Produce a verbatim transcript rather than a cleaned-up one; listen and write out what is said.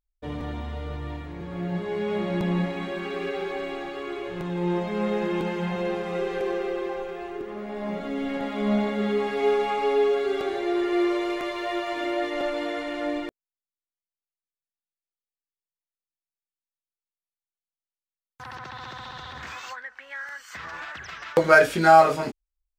Bij de finale van